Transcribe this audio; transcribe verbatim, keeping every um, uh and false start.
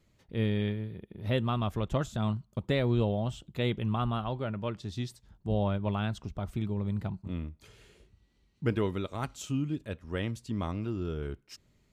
øh, havde et meget, meget flot touchdown, og derudover også greb en meget, meget afgørende bold til sidst, hvor, hvor Lions skulle sparke field goal og vinde kampen. Mm. Men det var vel ret tydeligt, at Rams, de manglede